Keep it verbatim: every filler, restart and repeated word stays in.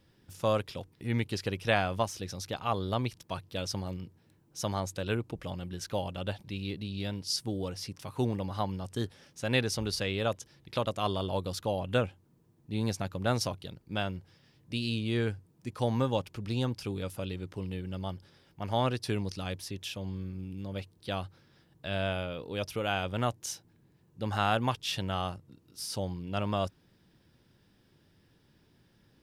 för Klopp. Hur mycket ska det krävas? Liksom? Ska alla mittbackar som han, som han ställer upp på planen bli skadade? Det är, det är en svår situation de har hamnat i. Sen är det som du säger att det är klart att alla lag har skador. Det är ju ingen snack om den saken. Men det är ju, det kommer vara ett problem tror jag för Liverpool nu när man, man har en retur mot Leipzig om någon vecka. Uh, och jag tror även att de här matcherna som när de möter